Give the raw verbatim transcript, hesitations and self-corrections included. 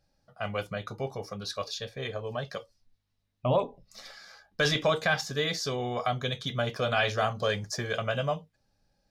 I'm with Michael Bockel from the Scottish F A. Hello, Michael. Hello. Busy podcast today, so I'm going to keep Michael and I's rambling to a minimum.